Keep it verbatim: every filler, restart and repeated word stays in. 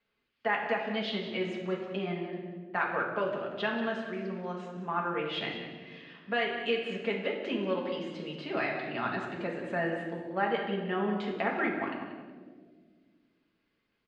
That definition is within that word, both of them, gentleness, reasonableness, moderation. But it's a convicting little piece to me too, I have to be honest, because it says, let it be known to everyone.